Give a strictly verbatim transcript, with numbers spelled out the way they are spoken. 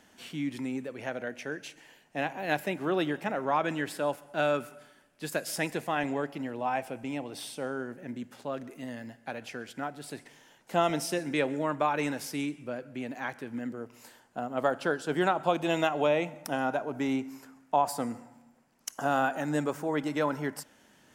huge need that we have at our church. And I, and I think really you're kind of robbing yourself of just that sanctifying work in your life of being able to serve and be plugged in at a church, not just to come and sit and be a warm body in a seat, but be an active member um, of our church. So if you're not plugged in in that way, uh, that would be awesome. Uh, and then before we get going here, t-